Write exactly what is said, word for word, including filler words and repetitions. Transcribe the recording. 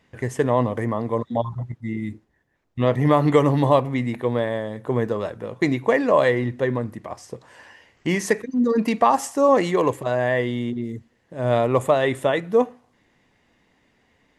perché se no non rimangono morbidi, non rimangono morbidi come, come dovrebbero. Quindi quello è il primo antipasto. Il secondo antipasto io lo farei, eh, lo farei freddo,